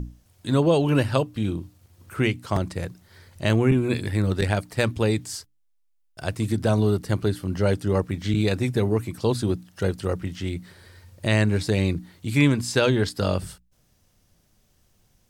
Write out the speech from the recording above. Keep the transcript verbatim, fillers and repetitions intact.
you know what, we're going to help you create content. And we're even, you know, they have templates. I think you could download the templates from DriveThruRPG. I think they're working closely with DriveThruRPG. And they're saying you can even sell your stuff